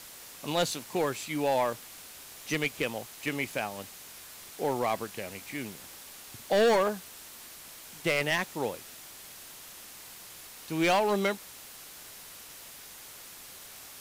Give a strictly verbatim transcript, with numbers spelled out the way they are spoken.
Unless, of course, you are Jimmy Kimmel, Jimmy Fallon, or Robert Downey Junior Or Dan Aykroyd. Do we all remember?